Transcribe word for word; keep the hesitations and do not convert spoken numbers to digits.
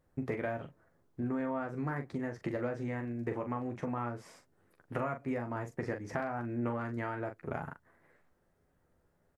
integrar nuevas máquinas que ya lo hacían de forma mucho más rápida, más especializada, no dañaban la, la,